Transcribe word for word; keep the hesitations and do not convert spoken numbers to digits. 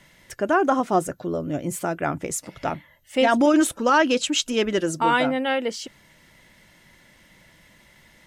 kadar daha fazla kullanılıyor Instagram, Facebook'tan. Facebook... Yani boynuz kulağa geçmiş diyebiliriz burada. Aynen öyle.